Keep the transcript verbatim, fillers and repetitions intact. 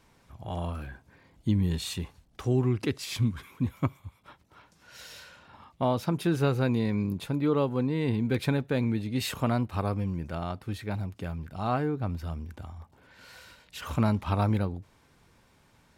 아, 이미애 씨, 도를 깨치신 분이군요. 어, 삼칠사사 님, 천디 오라버니 인백션의 백뮤직이 시원한 바람입니다. 두 시간 함께합니다. 아유, 감사합니다. 시원한 바람이라고